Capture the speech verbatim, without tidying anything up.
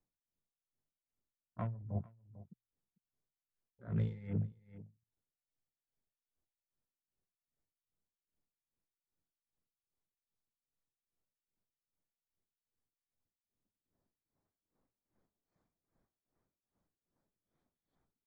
اه والله. يعني